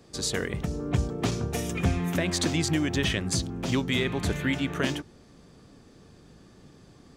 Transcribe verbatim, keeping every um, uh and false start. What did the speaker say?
necessary. Thanks to these new additions, you'll be able to three D print